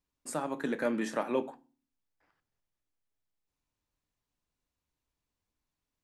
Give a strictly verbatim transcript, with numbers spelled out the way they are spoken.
صاحبك اللي كان بيشرح لكم.